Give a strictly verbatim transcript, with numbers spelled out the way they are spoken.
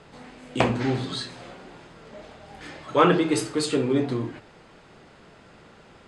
improves. One of the biggest question we need to